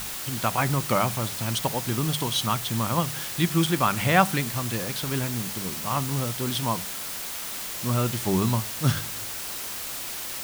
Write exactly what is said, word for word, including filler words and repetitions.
der er bare ikke noget at gøre for, så han står og bliver ved med at stå og snakke til mig. Han var, lige pludselig var en herreflink ham der, ikke? Så ville han jo, du ved, nah, nu havde, det var ligesom om, nu havde de fået mig.